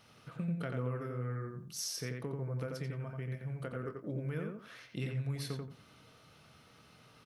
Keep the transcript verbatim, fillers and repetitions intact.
un calor seco como tal, sino más bien es un calor húmedo y es muy, so-